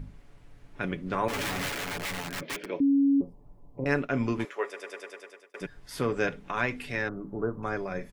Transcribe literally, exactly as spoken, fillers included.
I'm acknowledging difficult, and I'm moving towards it so that I can live my life